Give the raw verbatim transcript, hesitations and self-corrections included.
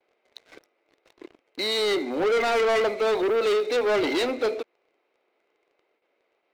ఈ మూడు నాలుగు వాళ్ళంతా గురువులు అయితే వాళ్ళు ఏం తత్వం